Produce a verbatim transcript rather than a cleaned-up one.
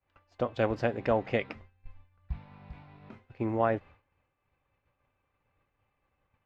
Stockdale will take the goal kick. Looking wide.